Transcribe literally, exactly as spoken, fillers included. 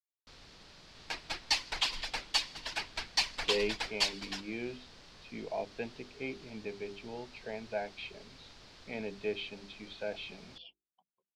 They can be used to authenticate individual transactions in addition to sessions.